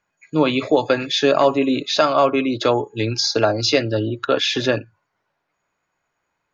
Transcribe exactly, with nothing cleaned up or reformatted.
诺伊霍芬是奥地利上奥地利州林茨兰县的一个市镇。